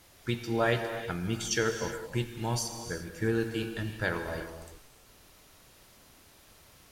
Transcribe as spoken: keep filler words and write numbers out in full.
Peatolite, a mixture of peat moss, vermiculite and perlite.